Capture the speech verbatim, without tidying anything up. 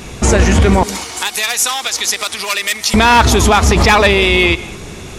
Ça justement. Intéressant parce que c'est pas toujours les mêmes qui marquent. Ce soir c'est Carl et...